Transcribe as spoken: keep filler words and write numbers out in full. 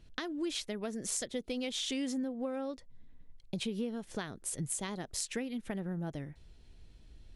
I wish there wasn't such a thing as shoes in the world." And she gave a flounce and sat up straight in front of her mother.